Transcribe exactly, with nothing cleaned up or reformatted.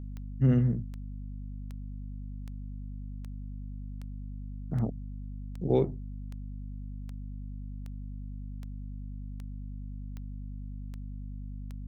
हुँ, हुँ। हाँ, वो